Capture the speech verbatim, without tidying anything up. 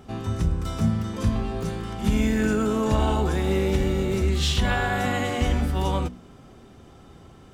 You always shine for me.